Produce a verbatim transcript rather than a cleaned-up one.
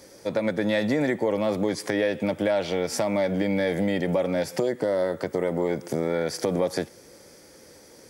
Там это не один рекорд, у нас будет стоять на пляже самая длинная в мире барная стойка, которая будет сто двадцать